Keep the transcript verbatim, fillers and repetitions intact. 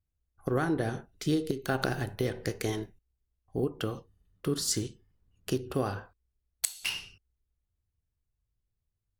Rwanda tye ki kaka adek keken: Hutu, Tutsi ki Twa.